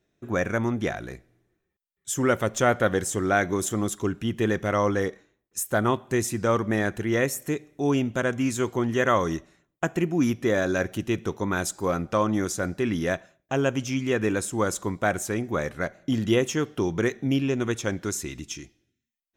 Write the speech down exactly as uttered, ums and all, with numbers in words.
guerra mondiale. Sulla facciata verso il lago sono scolpite le parole «Stanotte si dorme a Trieste» o «In paradiso con gli eroi», attribuite all'architetto comasco Antonio Sant'Elia alla vigilia della sua scomparsa in guerra il dieci ottobre millenovecentosedici.